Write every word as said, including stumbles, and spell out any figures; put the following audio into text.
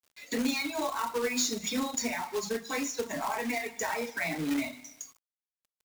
The manual operation fuel tap was replaced with an automatic diaphragm unit.